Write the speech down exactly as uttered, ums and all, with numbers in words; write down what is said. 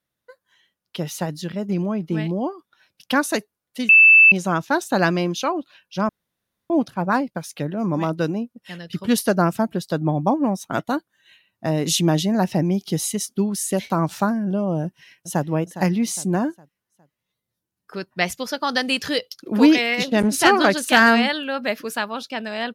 que ça durait des mois et des ouais. mois. Puis quand c'était mes enfants, c'était la même chose. Genre, au travail, parce que là, à un moment ouais. donné, puis plus t'as d'enfants, plus t'as de bonbons, là, on s'entend. Euh, j'imagine la famille qui a six, douze, sept enfants, là, euh, ça doit être ça, hallucinant. Ça, ça, ça... Écoute, ben c'est pour ça qu'on donne des trucs. Pour, oui, euh, j'aime ça, ça dure jusqu'à Noël, là, ben il faut savoir jusqu'à Noël